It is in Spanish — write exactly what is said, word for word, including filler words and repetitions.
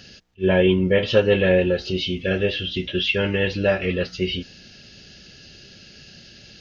La inversa de la elasticidad de sustitución es la elasticidad.